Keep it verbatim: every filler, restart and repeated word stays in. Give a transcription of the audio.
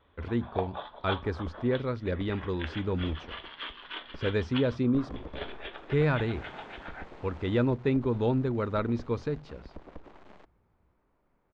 rico al que sus tierras le habían producido mucho. Se decía a sí mismo: ¿qué haré? Porque ya no tengo dónde guardar mis cosechas.